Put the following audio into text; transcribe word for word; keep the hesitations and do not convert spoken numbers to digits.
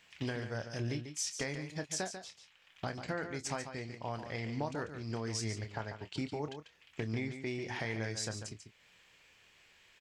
Nova Elite gaming headset. I'm currently typing on a moderately noisy and mechanical keyboard, the Nuvie Halo seventy.